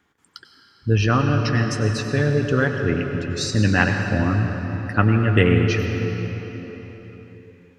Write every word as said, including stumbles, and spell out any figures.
The genre translates fairly directly into cinematic form, coming of age.